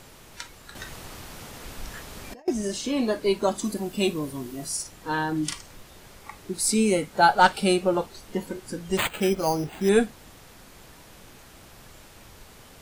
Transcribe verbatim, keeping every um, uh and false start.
Guys, it's a shame that they've got two different cables on this. Um, you see that that, that cable looks different to this cable on here.